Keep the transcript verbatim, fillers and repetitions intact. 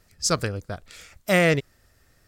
something like that. And